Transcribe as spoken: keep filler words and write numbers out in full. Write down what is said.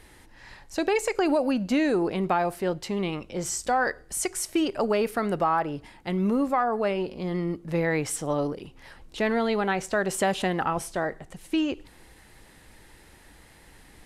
So basically what we do in biofield tuning is start six feet away from the body and move our way in very slowly. Generally, when I start a session, I'll start at the feet,